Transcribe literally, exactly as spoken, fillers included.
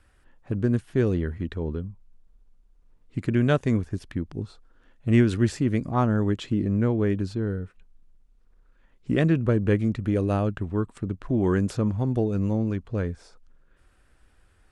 had been a failure, he told him. He could do nothing with his pupils, and he was receiving honor which he in no way deserved. He ended by begging to be allowed to work for the poor in some humble and lonely place.